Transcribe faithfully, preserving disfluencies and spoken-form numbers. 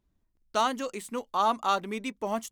ਤਾਂ ਜੋ ਇਸਨੂੰ ਆਮ ਆਦਮੀ ਦੀ ਪਹੁੰਚ